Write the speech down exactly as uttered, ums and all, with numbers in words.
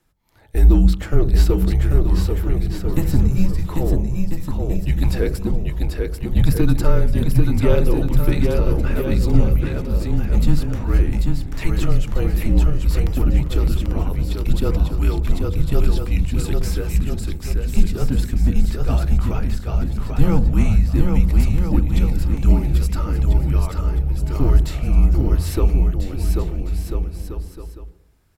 And those currently suffering, currently suffering, it's an easy call. It's an easy call. You can text them, you can text them, you can set the time, you can set the time to open FaceTime, have a Zoom, have a Zoom, and just pray. Just take turns praying, take turns praying for each other's problems, each other's will, each other's future success, success, each other's commitment to God in Christ, God in Christ. There are ways that we can support each other during this time, during this time, quarantine, or self, or self, or self, self, self.